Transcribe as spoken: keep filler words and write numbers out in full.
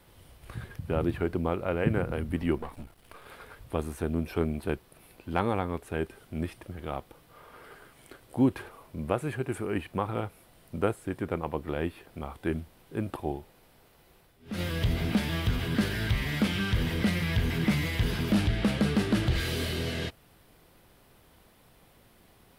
werde ich heute mal alleine ein Video machen, was es ja nun schon seit langer, langer Zeit nicht mehr gab. Gut, was ich heute für euch mache, das seht ihr dann aber gleich nach dem Intro.